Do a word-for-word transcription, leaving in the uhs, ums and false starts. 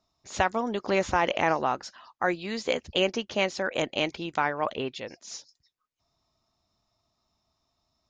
Several nucleoside analogues are used as anti-cancer and antiviral agents.